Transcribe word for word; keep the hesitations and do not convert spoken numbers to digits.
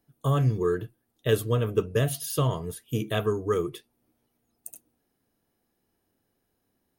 "Onward" as one of the best songs he ever wrote.